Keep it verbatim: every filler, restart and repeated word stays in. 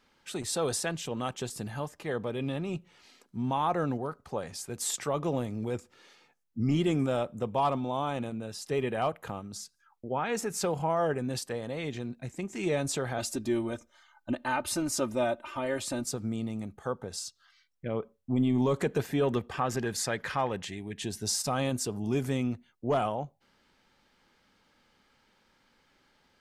actually so essential, not just in healthcare, but in any modern workplace that's struggling with meeting the, the bottom line and the stated outcomes. Why is it so hard in this day and age? And I think the answer has to do with an absence of that higher sense of meaning and purpose. You know, when you look at the field of positive psychology, which is the science of living well,